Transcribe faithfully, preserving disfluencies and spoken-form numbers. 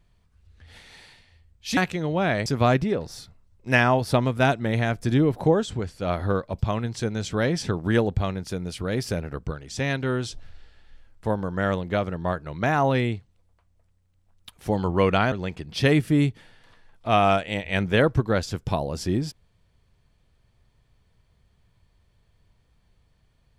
She's backing away of ideals. Now, some of that may have to do, of course, with uh, her opponents in this race, her real opponents in this race, Senator Bernie Sanders, former Maryland Governor Martin O'Malley, former Rhode Island Lincoln Chafee, uh, and, and their progressive policies.